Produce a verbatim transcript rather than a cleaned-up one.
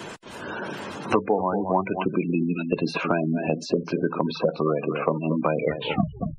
The boy wanted to believe that his friend had simply become separated from him by Earth.